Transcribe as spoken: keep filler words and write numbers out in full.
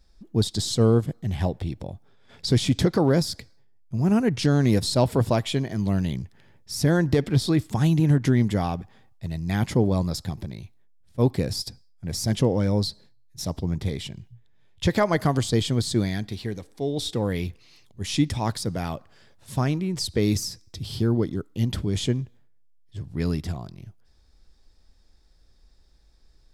was to serve and help people. So she took a risk and went on a journey of self-reflection and learning, serendipitously finding her dream job in a natural wellness company focused on essential oils and supplementation. Check out my conversation with Sue-Ann to hear the full story, where she talks about finding space to hear what your intuition is really telling you.